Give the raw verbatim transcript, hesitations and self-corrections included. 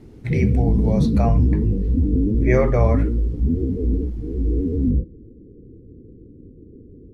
depot was Count Fyodor